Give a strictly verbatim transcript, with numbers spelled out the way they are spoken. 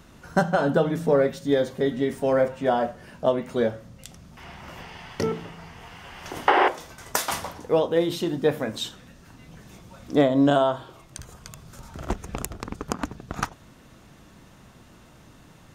W four X D S, K J four F G I, I'll be clear. Well, there you see the difference. And uh,